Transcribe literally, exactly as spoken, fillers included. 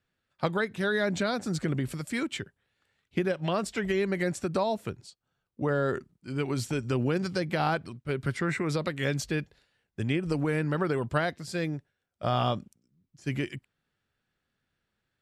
how great Kerryon Johnson's going to be for the future. He had that monster game against the Dolphins where it was the, the win that they got. Patricia was up against it. They needed the win. Remember, they were practicing uh, to get